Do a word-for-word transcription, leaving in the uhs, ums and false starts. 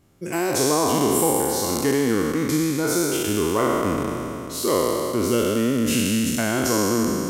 That allows you to focus on getting your message to the right people. So, does that mean you should use ads on